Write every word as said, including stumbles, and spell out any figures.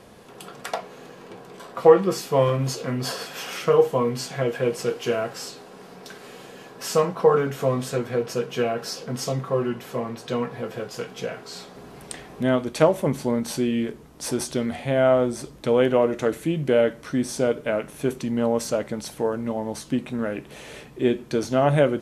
Cordless phones and cell phones have headset jacks. Some corded phones have headset jacks, and some corded phones don't have headset jacks. Now, the telephone fluency system has delayed auditory feedback preset at fifty milliseconds for a normal speaking rate. It does not have a